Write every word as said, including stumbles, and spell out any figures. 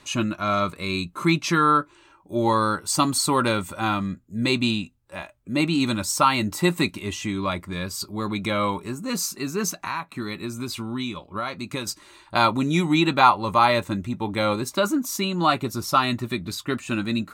of a creature or some sort of um, maybe uh, maybe even a scientific issue like this, where we go, is this is this accurate? Is this real? Right? Because uh, when you read about Leviathan, people go, this doesn't seem like it's a scientific description of any